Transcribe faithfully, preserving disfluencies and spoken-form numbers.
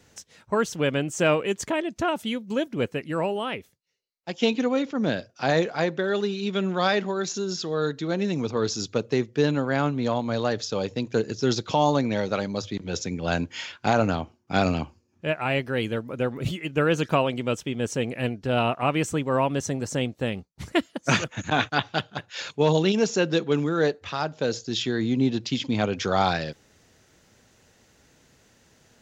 horsewomen, so it's kind of tough. You've lived with it your whole life. I can't get away from it. I, I barely even ride horses or do anything with horses, but they've been around me all my life. So I think that it's, there's a calling there that I must be missing, Glenn. I don't know. I don't know. I agree. There, there, there is a calling you must be missing, and uh, obviously we're all missing the same thing. Well, Helena said that when we were at Podfest this year, you need to teach me how to drive.